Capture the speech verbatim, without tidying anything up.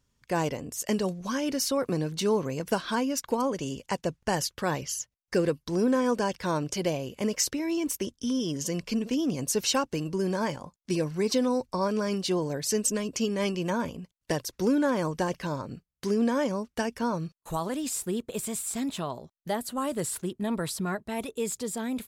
guidance, and a wide assortment of jewelry of the highest quality at the best price. Go to Blue Nile dot com today and experience the ease and convenience of shopping Blue Nile, the original online jeweler since nineteen ninety-nine. That's Blue Nile dot com. Blue Nile dot com. Quality sleep is essential. That's why the Sleep Number Smart Bed is designed